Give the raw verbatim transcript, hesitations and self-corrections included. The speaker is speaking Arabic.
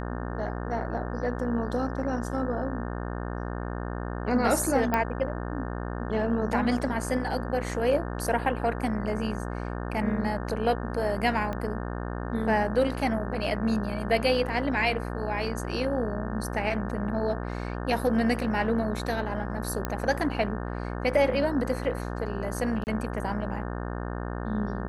لا لا لا، بجد الموضوع طلع صعب قوي. انا بس اصلا بعد كده يعني الموضوع اتعاملت مع سن اكبر شوية، بصراحة الحوار كان لذيذ. مم. كان طلاب جامعة وكده، مم. فدول كانوا بني ادمين، يعني ده جاي يتعلم عارف هو عايز ايه ومستعد ان هو ياخد منك المعلومة ويشتغل على نفسه وبتاع، فده كان حلو. فتقريبا بتفرق في السن اللي انتي بتتعاملي معاه. مم.